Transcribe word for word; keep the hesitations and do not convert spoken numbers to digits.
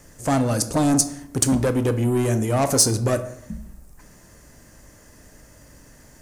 finalized plans between W W E and the offices, but